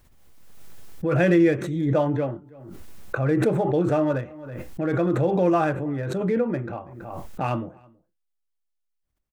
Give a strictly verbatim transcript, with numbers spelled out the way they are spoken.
活喺你嘅旨意當中，求你祝福保守我哋，我哋咁樣禱告啦，係奉耶穌基督名求，阿門。